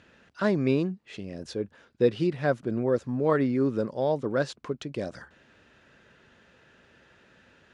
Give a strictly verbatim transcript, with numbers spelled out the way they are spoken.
"I mean," she answered, "that he'd have been worth more to you than all the rest put together."